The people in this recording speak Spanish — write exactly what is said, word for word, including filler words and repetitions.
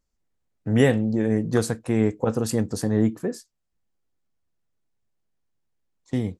Bien, yo, yo saqué cuatrocientos en el ICFES. Sí,